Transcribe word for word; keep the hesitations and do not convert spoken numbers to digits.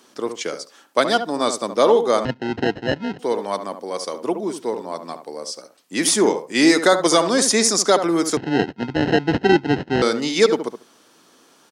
в час. Понятно, у нас там дорога, в одну сторону одна полоса, в другую сторону одна полоса. И все. И как бы за мной, естественно, скапливается. Не еду,